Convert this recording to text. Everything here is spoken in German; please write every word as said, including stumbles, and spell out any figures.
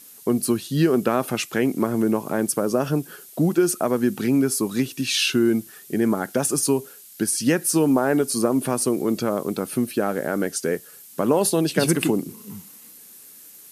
Und so hier und da versprengt machen wir noch ein, zwei Sachen. Gut ist, aber wir bringen das so richtig schön in den Markt. Das ist so bis jetzt so meine Zusammenfassung unter, unter fünf Jahre Air Max Day. Balance noch nicht ganz gefunden.